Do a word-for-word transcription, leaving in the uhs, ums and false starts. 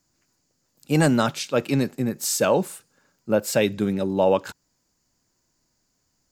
in a nutshell, like in it in itself, let's say doing a lower